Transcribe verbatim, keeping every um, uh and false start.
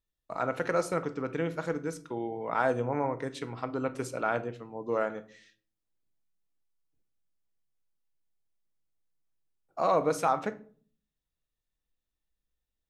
انا فاكر اصلا كنت بترمي في اخر الديسك وعادي، ماما ما كانتش الحمد لله بتسأل عادي في الموضوع يعني. اه بس على فكرة،